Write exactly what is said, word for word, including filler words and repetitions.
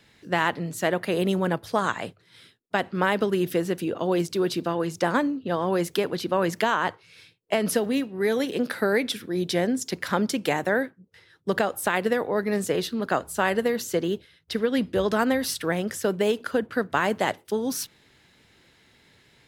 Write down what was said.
that and said, okay, anyone apply. But my belief is if you always do what you've always done, you'll always get what you've always got. And so we really encourage regions to come together, look outside of their organization, look outside of their city to really build on their strengths so they could provide that full